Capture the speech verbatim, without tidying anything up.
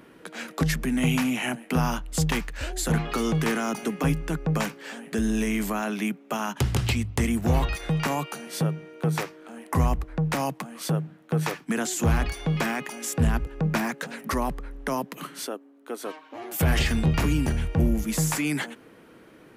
कुछ भी नहीं है प्लास्टिक, सर्कल तेरा दुबई तक पर दिल्ली वाली बाजी तेरी वॉक टॉक सब का सब, क्रॉप टॉप सब का सब, मेरा swag bag snap back drop top सब का सब, फैशन क्वीन मूवी सीन